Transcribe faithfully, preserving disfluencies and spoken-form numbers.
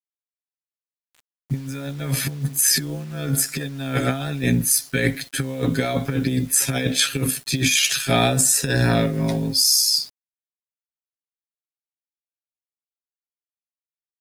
In seiner Funktion als Generalinspektor gab er die Zeitschrift Die Straße heraus.